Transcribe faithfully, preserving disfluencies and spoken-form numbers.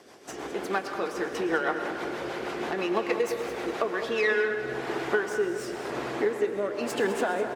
It's much closer to Europe. I mean, look at this over here versus here's the more eastern side.